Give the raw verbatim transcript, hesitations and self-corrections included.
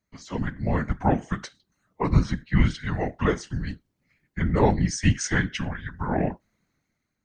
assuming Mohammed the Prophet. Others accused him of blasphemy, and now he seeks sanctuary abroad.